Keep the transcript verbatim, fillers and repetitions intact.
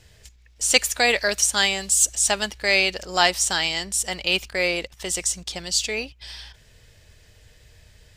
sixth grade Earth Science, seventh grade Life Science, and eighth grade Physics and Chemistry.